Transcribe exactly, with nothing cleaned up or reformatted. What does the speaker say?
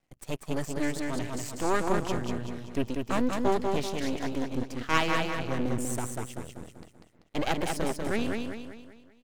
Take listeners on a historical journey through the untold history of the entire women's suffrage movement. In episode three,